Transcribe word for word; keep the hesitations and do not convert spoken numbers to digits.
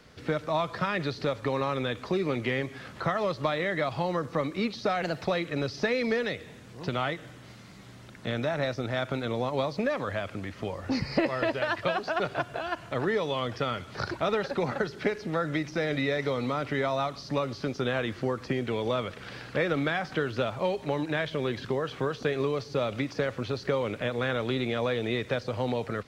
Fifth, all kinds of stuff going on in that Cleveland game. Carlos Baerga homered from each side of the plate in the same inning tonight. And that hasn't happened in a long, well, it's never happened before, as far as that goes. A real long time. Other scores, Pittsburgh beat San Diego and Montreal outslugged Cincinnati fourteen to eleven. Hey, the Masters, uh, oh, more National League scores. First, Saint Louis uh, beat San Francisco and Atlanta leading L A in the eighth. That's the home opener.